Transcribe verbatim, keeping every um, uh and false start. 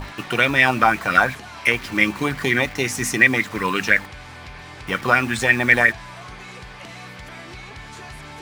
Tutturamayan bankalar ek menkul kıymet tesisine mecbur olacak. Yapılan düzenlemeler